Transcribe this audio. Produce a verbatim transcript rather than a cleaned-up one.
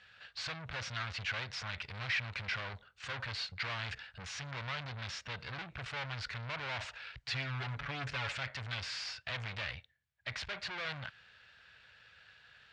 Some personality traits like emotional control, focus, drive, and single-mindedness that elite performers can model off to improve their effectiveness every day. Expect to learn